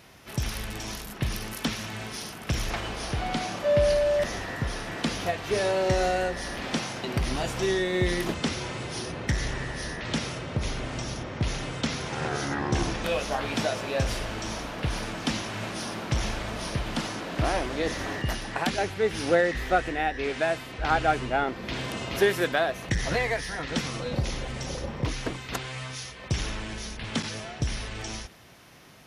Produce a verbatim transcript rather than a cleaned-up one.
Ketchup and mustard. Oh, it's barbecue sauce, I guess. Alright, we're good. Hot dog space is where it's fucking at, dude. Best hot dogs in town. Seriously, the best. I think I gotta turn on this one, Liz.